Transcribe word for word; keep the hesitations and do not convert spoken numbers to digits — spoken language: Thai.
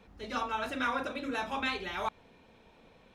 จะยอมเราแล้วใช่ไหมว่าจะไม่ดูแลพ่อแม่อีกแล้วอะ